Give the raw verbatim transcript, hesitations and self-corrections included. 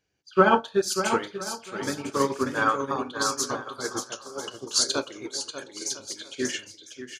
Throughout history, many world-renowned artists have devoted thoughtful study of study institutions.